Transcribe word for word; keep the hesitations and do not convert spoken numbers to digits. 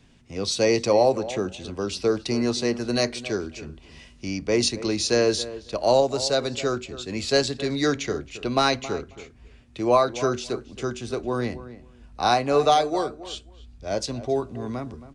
He'll say it to all the churches. In verse thirteen, he'll say it to the next church. And he basically says to all the seven churches. And he says it to your church, to my church, to our church, that churches that we're in. I know thy works. That's important to remember.